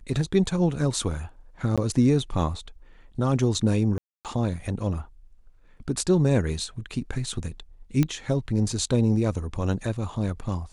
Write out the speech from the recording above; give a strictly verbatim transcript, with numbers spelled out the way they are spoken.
It has been told elsewhere how, as the years passed, Nigel's name rose higher in honour, but still Mary's would keep pace with it, each helping and sustaining the other upon an ever higher path.